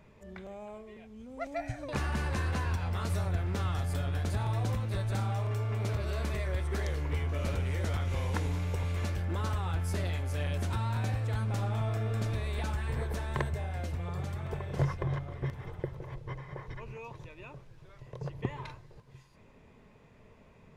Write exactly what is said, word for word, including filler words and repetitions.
Bonjour, tu vas bien? Super.